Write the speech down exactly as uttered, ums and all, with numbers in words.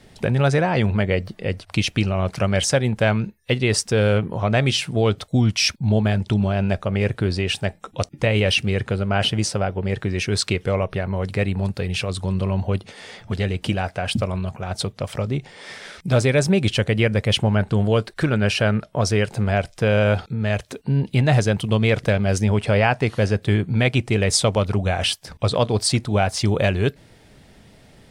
De ennél azért álljunk meg egy, egy kis pillanatra, mert szerintem egyrészt, ha nem is volt kulcs momentuma ennek a mérkőzésnek, a teljes mérkőzés, a másik visszavágó mérkőzés összképe alapján, mert ahogy Geri mondta, én is azt gondolom, hogy, hogy elég kilátástalannak látszott a Fradi. De azért ez mégiscsak egy érdekes momentum volt, különösen azért, mert, mert én nehezen tudom értelmezni, hogyha a játékvezető megítél egy szabad rugást az adott szituáció előtt,